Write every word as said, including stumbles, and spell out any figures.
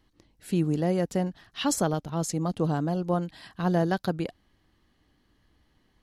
في ولاية حصلت عاصمتها ملبورن على لقب